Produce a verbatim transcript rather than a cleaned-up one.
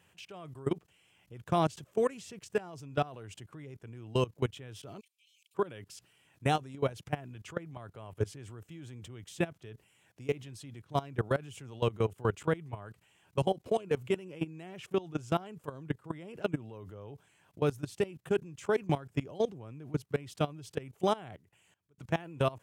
Watchdog Group. It cost forty-six thousand dollars to create the new look, which has underwhelmed critics. Now the U S Patent and Trademark Office is refusing to accept it. The agency declined to register the logo for a trademark. The whole point of getting a Nashville design firm to create a new logo was the state couldn't trademark the old one that was based on the state flag. But the patent office